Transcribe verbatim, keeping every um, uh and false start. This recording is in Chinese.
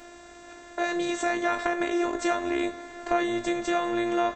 而弥赛亚还没有降临，他已经降临了。